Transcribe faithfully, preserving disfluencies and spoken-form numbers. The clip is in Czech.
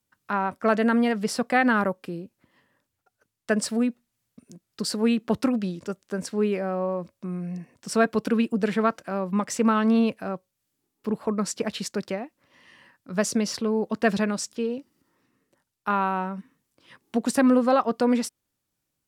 a klade na mě vysoké nároky, ten svůj, tu svoji potrubí, to, ten svůj, to svoje potrubí udržovat v maximální průchodnosti a čistotě, ve smyslu otevřenosti. A pokud jsem mluvila o tom, že